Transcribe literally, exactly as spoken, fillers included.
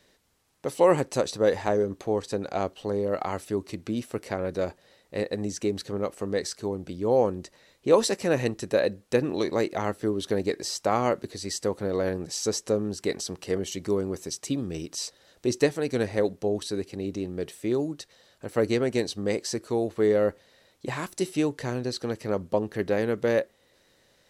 But Flora had touched about how important a player Arfield could be for Canada in, in these games coming up for Mexico and beyond. He also kind of hinted that it didn't look like Arfield was going to get the start because he's still kind of learning the systems, getting some chemistry going with his teammates. But he's definitely going to help bolster the Canadian midfield. And for a game against Mexico where you have to feel Canada's going to kind of bunker down a bit,